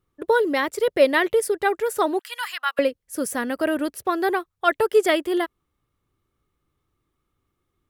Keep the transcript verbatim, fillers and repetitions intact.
Football ମ୍ୟାଚ୍‌ରେ penalty ସୁଟ୍ଆଉଟ୍‌ର ସମ୍ମୁଖୀନ ହେବାବେଳେ ସୁସାନଙ୍କର ହୃତ୍‌ସ୍ପନ୍ଦନ ଅଟକି ଯାଇଥିଲା।